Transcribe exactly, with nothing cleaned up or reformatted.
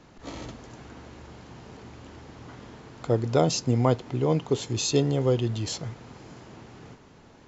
когда снимать пленку с весеннего редиса